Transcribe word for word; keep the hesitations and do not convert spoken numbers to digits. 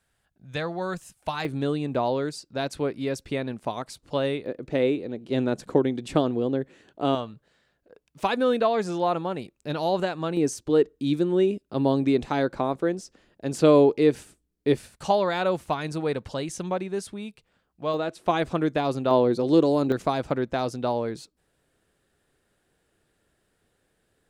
They're worth five million dollars. That's what E S P N and Fox play pay. And again, that's according to John Wilner. Um, five million dollars is a lot of money. And all of that money is split evenly among the entire conference. And so if if Colorado finds a way to play somebody this week, well, that's five hundred thousand dollars, a little under five hundred thousand dollars.